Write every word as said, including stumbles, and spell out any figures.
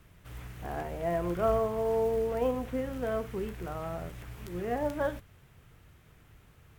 I am going to the wheat lot with a